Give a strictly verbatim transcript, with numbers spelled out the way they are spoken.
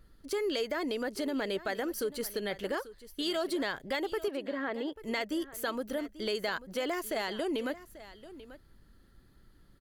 నిమజ్జన్ లేదా నిమజ్జనం అనే పదం సూచిస్తున్నట్లుగా, ఈ రోజున గణపతి విగ్రహాన్ని నది, సముద్రం లేదా జలాశయాల్లో నిమజ్జనం చేస్తారు.